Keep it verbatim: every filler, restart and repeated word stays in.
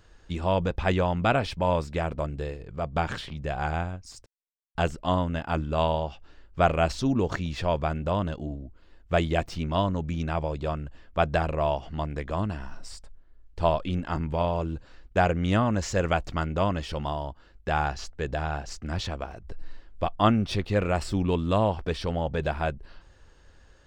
ها به پیامبرش بازگردانده و بخشیده است، از آن الله و رسول و خویشاوندان او و یتیمان و بینوایان و در راه ماندگان است، تا این اموال در میان ثروتمندان شما دست به دست نشود و آنچه که رسول الله به شما بدهد